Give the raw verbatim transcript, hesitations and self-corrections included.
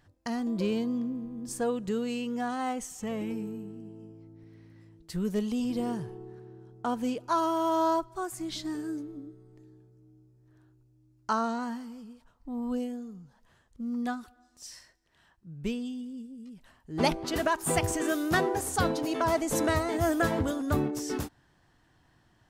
And in so doing I say to the leader of the opposition, I will not be lectured about sexism and misogyny by this man. I will not